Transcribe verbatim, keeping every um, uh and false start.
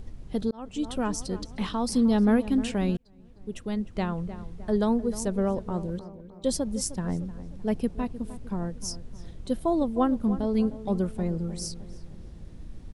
had largely trusted a house in the American trade, which went down, along with several others, just at this time, like a pack of cards, the fall of one compelling other failures.